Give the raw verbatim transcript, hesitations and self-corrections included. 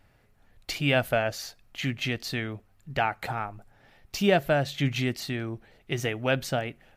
T F S jiu jitsu dot com. T F S Jiu Jitsu is a website